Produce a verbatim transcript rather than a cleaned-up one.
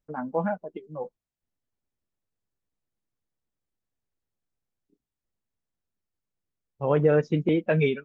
nặng quá phải chịu nổi. Thôi giờ xin chị ta nghỉ